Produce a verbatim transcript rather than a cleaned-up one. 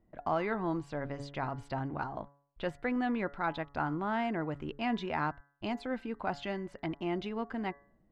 Get all your home service jobs done well. Just bring them your project online or with the Angie app, answer a few questions, and Angie will connect